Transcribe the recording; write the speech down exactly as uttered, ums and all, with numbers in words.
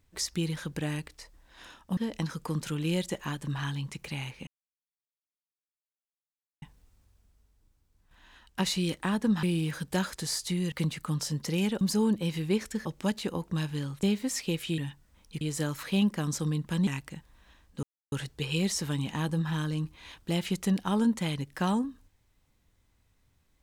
buikspieren gebruikt om een gecontroleerde ademhaling te krijgen. Als je je ademhaling je, je gedachten stuurt, kunt je concentreren om zo een evenwichtig op wat je ook maar wilt. Tevens geef je, je jezelf geen kans om in paniek te raken. Door het beheersen van je ademhaling blijf je ten allen tijde kalm